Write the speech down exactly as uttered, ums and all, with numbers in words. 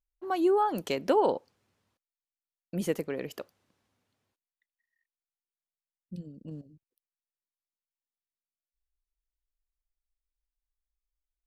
あんま言わんけど見せてくれる人。うんうん。